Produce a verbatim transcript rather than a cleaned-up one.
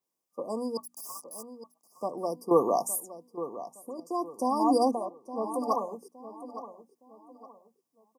for any for any that led to arrest. Which at time, yes, nothing worse.